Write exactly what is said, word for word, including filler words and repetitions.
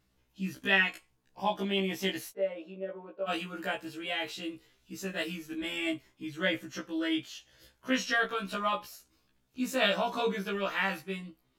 He's back. Hulkamania's here to stay. He never would have thought he would have got this reaction. He said that he's the man. He's ready for Triple H. Chris Jericho interrupts. He said Hulk Hogan's the real has-been.